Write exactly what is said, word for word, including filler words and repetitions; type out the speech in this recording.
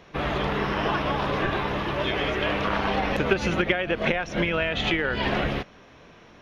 That this is the guy that passed me last year.